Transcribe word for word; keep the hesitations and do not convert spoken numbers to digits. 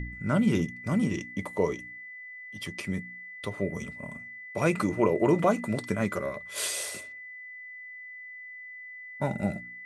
何で、何で行くか一応決めた方がいいのかな。バイク、ほら、俺バイク持ってないから。うんうん。